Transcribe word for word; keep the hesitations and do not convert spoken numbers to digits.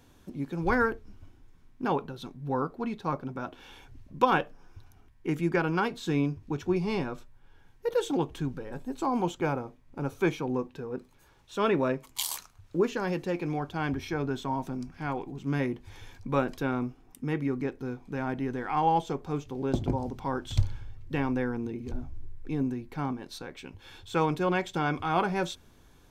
You can wear it. No, it doesn't work. What are you talking about? But if you've got a night scene, which we have, it doesn't look too bad. It's almost got a, an official look to it. So anyway, wish I had taken more time to show this off and how it was made. But um, maybe you'll get the, the idea there. I'll also post a list of all the parts down there in the, uh, in the comment section. So until next time, I ought to have...